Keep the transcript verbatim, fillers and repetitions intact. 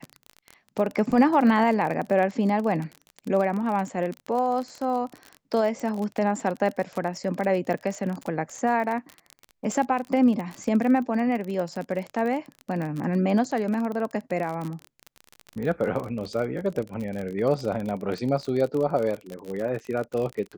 porque fue una jornada larga, pero al final, bueno, logramos avanzar el pozo, todo ese ajuste en la sarta de perforación para evitar que se nos colapsara. Esa parte, mira, siempre me pone nerviosa, pero esta vez, bueno, al menos salió mejor de lo que esperábamos. Mira, pero no sabía que te ponía nerviosa. En la próxima subida tú vas a ver. Les voy a decir a todos que tú